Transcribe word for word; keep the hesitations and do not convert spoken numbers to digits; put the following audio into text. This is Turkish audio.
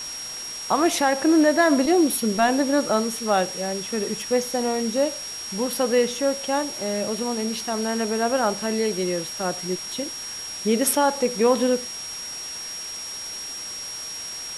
Ama şarkının neden biliyor musun? Bende biraz anısı var. Yani şöyle üç beş sene önce Bursa'da yaşıyorken e, o zaman eniştemlerle beraber Antalya'ya geliyoruz tatil için. Yedi saatlik yolculuk